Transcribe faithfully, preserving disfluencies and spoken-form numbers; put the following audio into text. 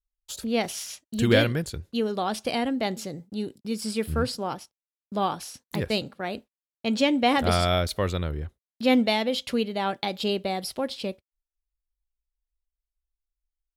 Yes. To did. Adam Benson. You lost to Adam Benson. You This is your first mm-hmm. loss, loss I yes. think, right? And Jen Babish. Uh, as far as I know, yeah. Jen Babish tweeted out at J Bab Sports Chick,